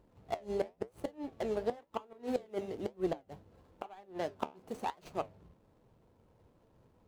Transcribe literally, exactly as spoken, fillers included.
السن الغير قانونيه للولاده، طبعا قبل تسعة اشهر.